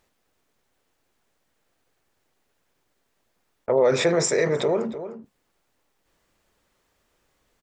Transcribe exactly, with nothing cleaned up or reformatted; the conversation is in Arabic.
هو الفيلم س- ايه بتقول؟